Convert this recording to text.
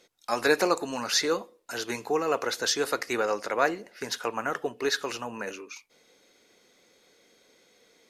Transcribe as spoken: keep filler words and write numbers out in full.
El dret a l'acumulació es vincula a la prestació efectiva del treball fins que el menor complisca els nou mesos.